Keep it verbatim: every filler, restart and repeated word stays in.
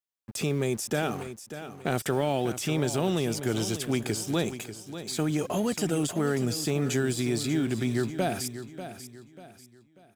teammates down. After all, a team is only as good as its weakest link, so you owe it to those wearing the same jersey as you to be your best.